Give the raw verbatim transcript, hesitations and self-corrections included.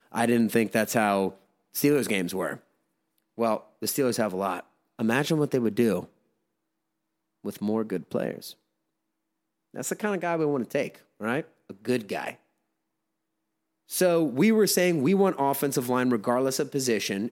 I didn't think that's how Steelers games were. Well, the Steelers have a lot. Imagine what they would do with more good players. That's the kind of guy we want to take, right? A good guy. So we were saying we want offensive line regardless of position.